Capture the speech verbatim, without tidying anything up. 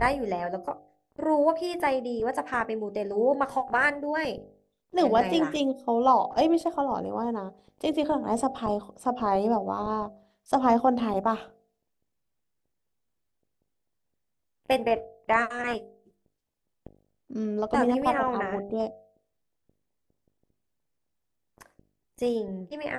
ได้อยู่แล้วแล้วก็รู้ว่าพี่ใจดีว่าจะพาไปมูเตลูมาขอบ้านด้วยหรือว่าจยังไงล่ะริงๆเขาหล่อเอ้ยไม่ใช่เขาหล่อเลยว่านะจริงๆเขาอยากได้สะใภ้สะใภ้แบบว่าสะใภ้คนไทยป่ะเป็นไปได้อืมแล้วก็มีแต่พี่ไม่เอานครบาลอานะวุธด้วยจริงพี่ไม่เอา